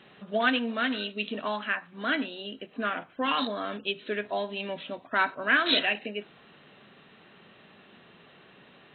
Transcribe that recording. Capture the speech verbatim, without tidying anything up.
wanting money, we can all have money. It's not a problem. It's sort of all the emotional crap around it. I think it's